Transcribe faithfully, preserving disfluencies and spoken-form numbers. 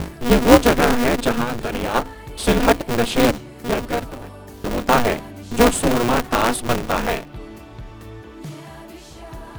ये वो जगह है जहाँ दरिया सिलहट नशेब या गर्द होता है जो सुरमा तास बनता है।